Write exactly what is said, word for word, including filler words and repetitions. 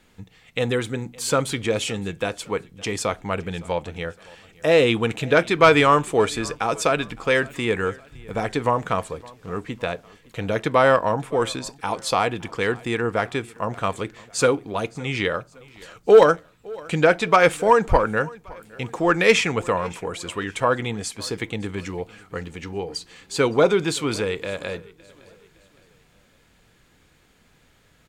and there's been some suggestion that that's what J SOC might have been involved in here. A, when conducted by the armed forces outside a declared theater of active armed conflict, I'm going to repeat that, conducted by our armed forces outside a declared theater of active armed conflict, so like Niger, or conducted by a foreign partner in coordination with our armed forces, where you're targeting a specific individual or individuals. So whether this was a, a, a